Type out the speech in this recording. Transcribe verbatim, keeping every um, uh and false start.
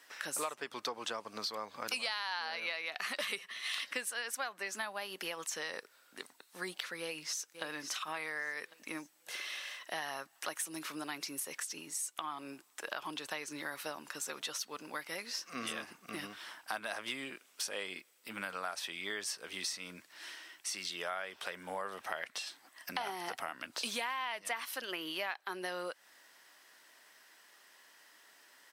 Cause a lot of people double jobbing as well. I yeah, yeah, yeah. Because yeah. as well, there's no way you'd be able to recreate yes. an entire, you know, uh, like something from the nineteen sixties on a hundred thousand euro film, because it just wouldn't work out. Mm-hmm. Yeah, mm-hmm. yeah. And have you, say, even in the last few years, have you seen C G I play more of a part in that uh, department? Yeah, yeah, definitely. Yeah, and though.